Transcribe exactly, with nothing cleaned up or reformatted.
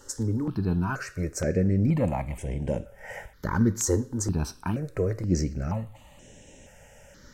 Minute der Nachspielzeit eine Niederlage verhindern. Damit senden sie das eindeutige Signal,